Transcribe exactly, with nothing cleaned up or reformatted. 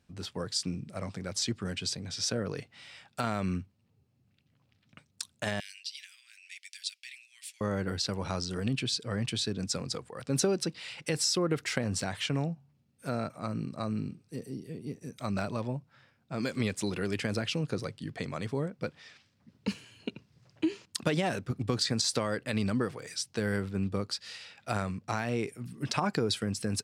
this works, and I don't think that's super interesting necessarily. Um, and, you know, and maybe there's a bidding war for it, or several houses are, in interest, are interested, and so on and so forth. And so it's like, it's sort of transactional uh, on, on, on that level. Um, I mean, it's literally transactional because, like, you pay money for it, but... But yeah, b- books can start any number of ways. There have been books, um, I tacos, for instance.